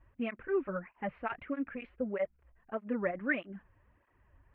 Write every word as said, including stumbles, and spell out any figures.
The improver has sought to increase the width of the red ring.